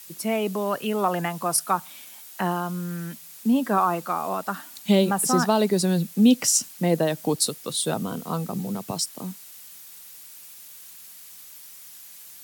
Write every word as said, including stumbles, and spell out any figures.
table, illallinen, koska äm, mihinkään aikaa oota? Hei, saan... siis välikysymys, miksi meitä ei ole kutsuttu syömään ankanmunapastaa?